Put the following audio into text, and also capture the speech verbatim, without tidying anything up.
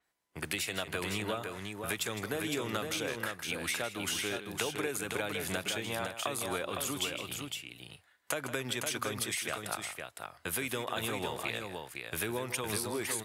Gdy się napełniła, wyciągnęli ją na brzeg i usiadłszy, dobre zebrali w naczynia, a złe odrzucili. Tak będzie przy końcu świata. Wyjdą aniołowie, wyłączą złych